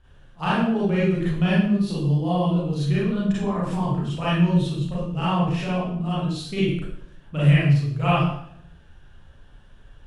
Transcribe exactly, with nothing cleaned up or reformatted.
I will obey the commandments of the law that was given unto our fathers by Moses, but thou shalt not escape the hands of God.